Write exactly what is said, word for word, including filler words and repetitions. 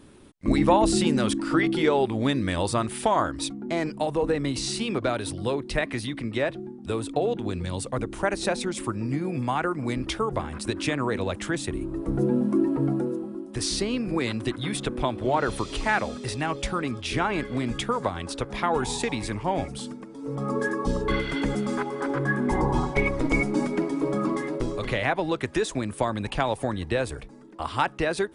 We've all seen those creaky old windmills on farms, and although they may seem about as low-tech as you can get, those old windmills are the predecessors for new modern wind turbines that generate electricity. The same wind that used to pump water for cattle is now turning giant wind turbines to power cities and homes. Okay, have a look at this wind farm in the California desert. A hot desert